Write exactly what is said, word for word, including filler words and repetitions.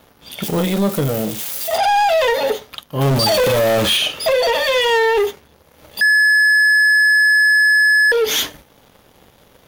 What are you looking at? Oh my gosh.